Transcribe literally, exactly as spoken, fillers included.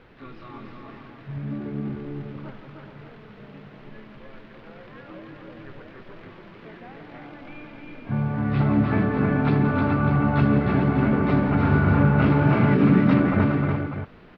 goes on.